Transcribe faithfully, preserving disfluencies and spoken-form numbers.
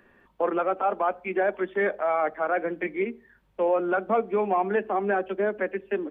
और लगातार बात की जाए पिछले अठारह घंटे की, तो लगभग जो मामले सामने आ चुके हैं पैंतीस से